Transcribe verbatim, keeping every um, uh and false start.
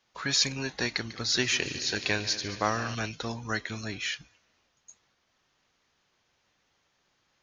increasingly taken positions against environmental regulation.